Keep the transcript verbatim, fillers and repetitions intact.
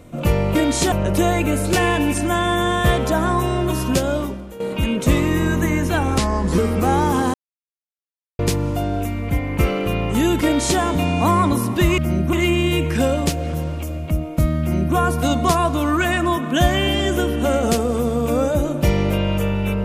Then shall take a slide and slide down the slope into these arms of mine. You can shop on a speed coat and cross the border in a blaze of hope.